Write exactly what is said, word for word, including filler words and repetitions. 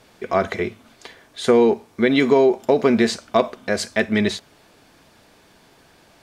R K. So when you go open this up as administrator,